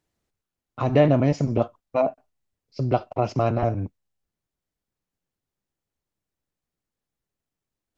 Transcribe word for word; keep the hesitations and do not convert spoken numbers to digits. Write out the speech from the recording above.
Ada namanya seblak pra- seblak prasmanan.